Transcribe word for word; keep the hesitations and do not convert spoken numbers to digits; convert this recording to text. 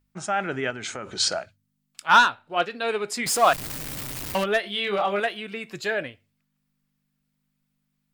side or the other's focus side? Ah, well, I didn't know there were two sides. I will let you. I will let you lead the journey.